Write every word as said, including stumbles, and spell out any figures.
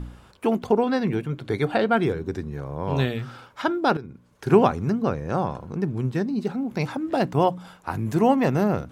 좀 토론회는 요즘 또 되게 활발히 열거든요. 네. 한 발은 들어와 있는 거예요. 근데 문제는 이제 한국당이 한 발 더 안 들어오면은